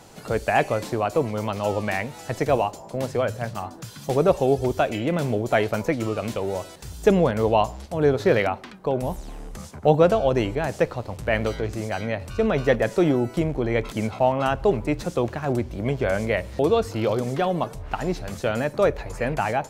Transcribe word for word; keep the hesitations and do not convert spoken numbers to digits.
佢第一句説話都唔會問我個名，係即刻話講個笑話嚟聽下。我覺得好好得意，因為冇第二份職業會咁做喎，即係冇人會話哦，你律師嚟㗎，告我。我覺得我哋而家係的確同病毒對戰緊嘅，因為日日都要兼顧你嘅健康啦，都唔知出到街會點樣嘅。好多時我用幽默打呢場仗咧，都係提醒大家